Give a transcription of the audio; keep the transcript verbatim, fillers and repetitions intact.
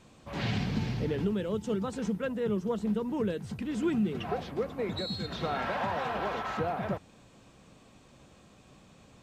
En el número ocho, el base suplente de los Washington Bullets, Chris Whitney. Chris Whitney gets inside. Oh, what a shot.